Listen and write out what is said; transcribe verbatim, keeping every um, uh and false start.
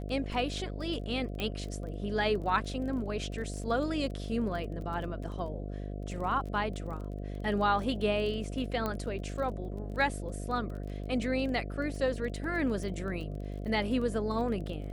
Impatiently and anxiously, he lay watching the moisture slowly accumulate in the bottom of the hole, drop by drop, and while he gazed, he fell into a troubled, restless slumber, and dreamed that Crusoe's return was a dream, and that he was alone again,